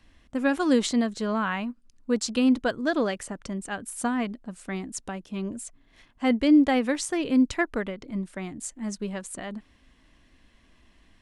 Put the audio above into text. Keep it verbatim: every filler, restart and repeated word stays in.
The Revolution of July, which gained but little acceptance outside of France by kings, had been diversely interpreted in France, as we have said.